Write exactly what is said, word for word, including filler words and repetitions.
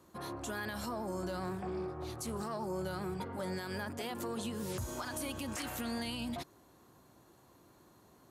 Trying to hold on, to hold on when I'm not there for you. Wanna take a different lane.